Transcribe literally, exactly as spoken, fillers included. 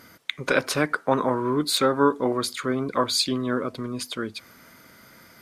The attack on our root server overstrained our senior administrator.